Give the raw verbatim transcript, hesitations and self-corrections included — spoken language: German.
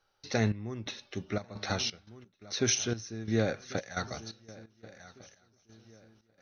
Deinen Mund, du Plappertasche, zischte Silvia verärgert.